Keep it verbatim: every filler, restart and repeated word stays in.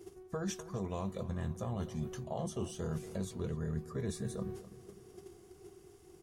first prologue of an anthology to also serve as literary criticism.